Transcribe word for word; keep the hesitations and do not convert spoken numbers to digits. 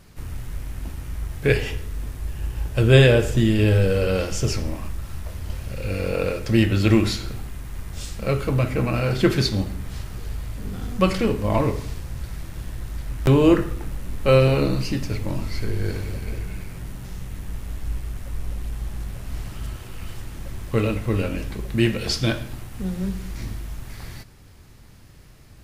هذايا سي اسمه طبيب الزروس كما كما شوف اسمه مكتوب معروف دور نسيت اسمه فلان فلان طبيب أسنان